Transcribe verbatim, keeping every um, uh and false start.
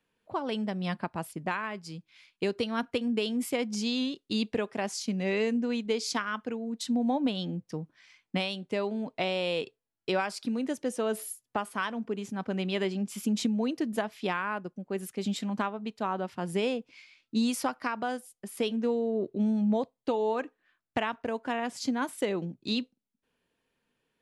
além da minha capacidade, eu tenho a tendência de ir procrastinando e deixar para o último momento, né? Então, é, eu acho que muitas pessoas passaram por isso na pandemia, da gente se sentir muito desafiado com coisas que a gente não estava habituado a fazer, e isso acaba sendo um motor para procrastinação. E